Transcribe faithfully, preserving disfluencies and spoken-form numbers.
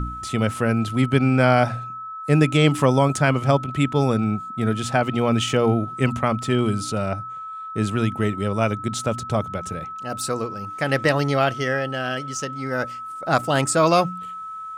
to you, my friend. We've been uh, in the game for a long time of helping people, and you know, just having you on the show impromptu is uh, is really great. We have a lot of good stuff to talk about today. Absolutely. Kind of bailing you out here, and uh, you said you were uh, flying solo?